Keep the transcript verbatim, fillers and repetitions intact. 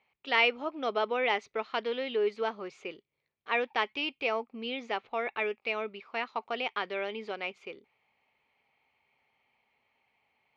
ক্লাইভক নবাবৰ ৰাজপ্ৰসাদলৈ লৈ যোৱা হৈছিল আৰু তাতেই তেওঁক মীৰ জাফৰ আৰু তেওঁৰ বিষয়াসকলে আদৰণি জনাইছিল।